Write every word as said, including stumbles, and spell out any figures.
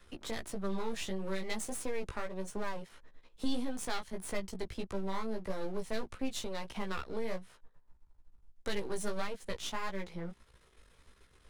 jets of emotion were a necessary part of his life. He himself had said to the people long ago, "Without preaching I cannot live." But it was a life that shattered him.